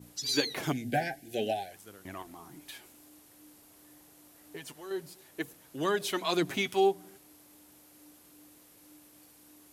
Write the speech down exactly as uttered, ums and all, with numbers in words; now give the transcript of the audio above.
that combat the lies that are in our mind. It's words, if words from other people